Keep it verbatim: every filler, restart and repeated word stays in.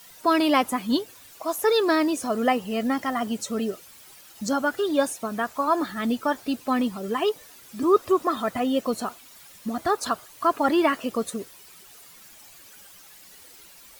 पणेलाई चाहिँ कसरी मानिसहरूलाई हेर्नका लागि छोडियो, जबकि यसभन्दा कम हानिकर टिप्पणीहरूलाई द्रुत रूपमा हटाइएको छ। म त छक्क परिराखेको छु।